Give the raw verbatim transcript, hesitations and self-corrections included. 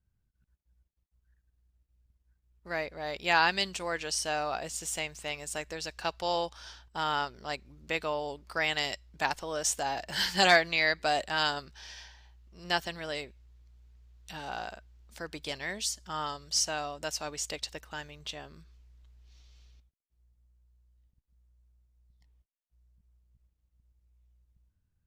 Right, right. Yeah, I'm in Georgia, so it's the same thing. It's like there's a couple um like big old granite batholiths that that are near, but um nothing really uh for beginners. Um so that's why we stick to the climbing gym.